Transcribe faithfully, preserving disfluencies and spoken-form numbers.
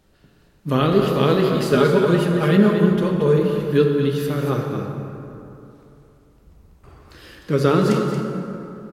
Wahrlich, wahrlich, ich sage euch, einer unter euch wird mich verraten. Da sahen sich